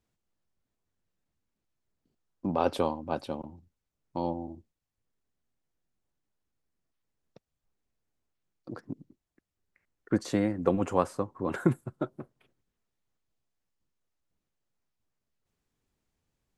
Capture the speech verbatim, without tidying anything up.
맞아, 맞아. 어, 그- 그렇지. 너무 좋았어, 그거는.